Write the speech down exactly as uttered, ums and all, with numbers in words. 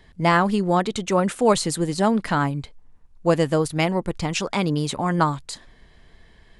Now he wanted to join forces with his own kind, whether those men were potential enemies or not.